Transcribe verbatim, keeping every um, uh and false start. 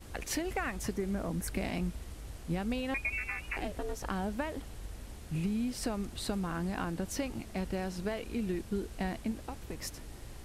tilgang til det med omskæring. Jeg mener, at deres eget valg, lige som så mange andre ting, er deres valg i løbet af en opvækst.